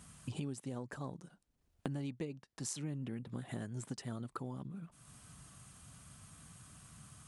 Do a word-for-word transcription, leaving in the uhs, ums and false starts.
He was the alcalde, and then he begged to surrender into my hands the town of Coamo.